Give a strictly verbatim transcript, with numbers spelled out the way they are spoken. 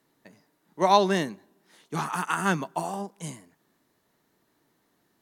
We're all in. Yo, I, I'm all in.